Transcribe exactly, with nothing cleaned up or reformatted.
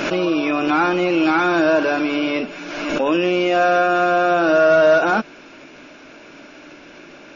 غني عن العالمين قل يا